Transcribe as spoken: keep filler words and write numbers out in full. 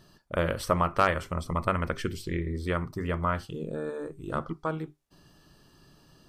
ε, σταματάει, ας πούμε, να σταματάνε μεταξύ τους τη, δια, τη διαμάχη, ε, η Apple πάλι